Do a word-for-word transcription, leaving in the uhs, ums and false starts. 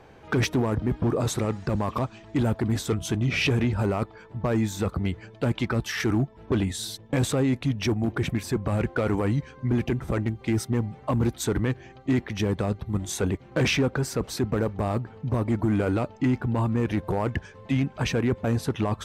किश्तवाड़ में पुरअसरार धमाका, इलाके में सनसनी, शहरी हलाक, बाईस जख्मी, तहकीकात शुरू, पुलिस। एस आई ए की जम्मू कश्मीर से बाहर कार्रवाई, मिलिटेंट फंडिंग केस में अमृतसर में एक जायदाद मुंसलिक। एशिया का सबसे बड़ा बाग बागी गुलाला एक माह में रिकॉर्ड तीन अशारिया पैंसठ लाख